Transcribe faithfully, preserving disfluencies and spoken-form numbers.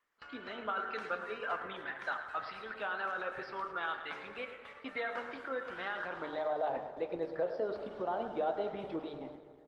की नई मालकिन बन गई अवनी मेहता। अब सीरियल के आने वाले एपिसोड में आप देखेंगे कि दयाबंती को एक नया घर मिलने वाला है, लेकिन इस घर से उसकी पुरानी यादें भी जुड़ी हैं।